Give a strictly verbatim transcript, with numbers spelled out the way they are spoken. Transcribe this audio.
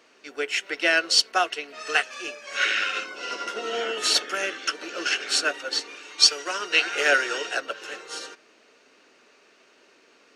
which began spouting black ink. The pool spread to the ocean surface, surrounding Ariel and the prince.